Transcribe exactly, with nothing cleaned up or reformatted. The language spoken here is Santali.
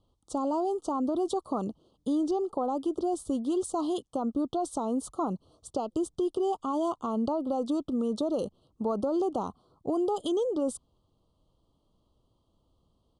ᱪᱟᱞᱟᱣᱮᱱ ᱪᱟᱸᱫᱳ ᱨᱮ ᱡᱚᱠᱷᱚᱱ ᱤᱧᱨᱮᱱ ᱠᱚᱲᱟ ᱜᱤᱫᱽᱨᱟᱹ ᱥᱤᱜᱤᱞ ᱥᱟᱹᱦᱤᱡ ᱠᱚᱢᱯᱤᱭᱩᱴᱟᱨ ᱥᱟᱭᱮᱱᱥ ᱠᱷᱚᱱ ᱥᱴᱮᱴᱤᱥᱴᱤᱠ ᱨᱮ ᱟᱭᱟᱜ ᱟᱱᱰᱟᱨ ᱜᱨᱮᱡᱩᱭᱮᱴ ᱢᱮᱡᱚᱨᱮ ᱵᱚᱫᱚᱞ ᱞᱮᱫᱟ ᱩᱱᱫᱚ ᱤᱧᱤᱧ ᱨᱟᱹᱥᱠᱟᱹ